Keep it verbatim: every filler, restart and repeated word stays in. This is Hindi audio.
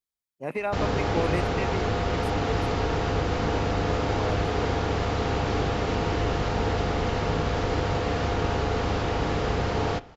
या फिर आप अपने कॉलेज में भी क्रिकेट से जोड़ सकते हो जो बाहर के लोग हैं।